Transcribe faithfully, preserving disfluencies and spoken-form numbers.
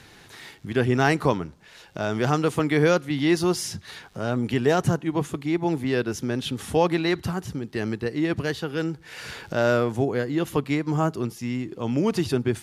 wieder hineinkommen. Wir haben davon gehört, wie Jesus ähm, gelehrt hat über Vergebung, wie er das Menschen vorgelebt hat, mit der, mit der Ehebrecherin, äh, wo er ihr vergeben hat und sie ermutigt und befähigt